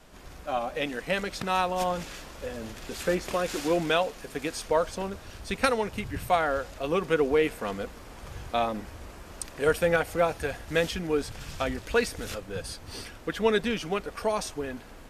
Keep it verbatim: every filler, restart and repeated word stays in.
uh, and your hammock's nylon, and the space blanket will melt if it gets sparks on it. So you kind of want to keep your fire a little bit away from it. Um, the other thing I forgot to mention was uh, your placement of this. What you want to do is you want the crosswind